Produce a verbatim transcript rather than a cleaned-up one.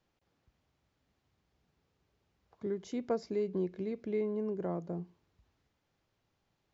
включи последний клип ленинграда